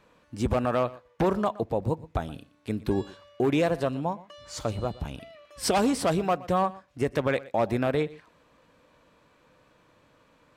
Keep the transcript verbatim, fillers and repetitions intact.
जीवनर पूर्ण उपभोग पाई किंतु ओडियार जन्म सहिबा पाई सही सही मध्य जेतेबेले अधीन रे